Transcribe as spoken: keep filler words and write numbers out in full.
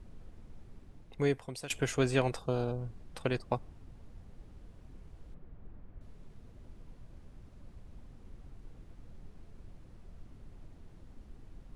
Oui, comme ça, je peux choisir entre, euh, entre les trois.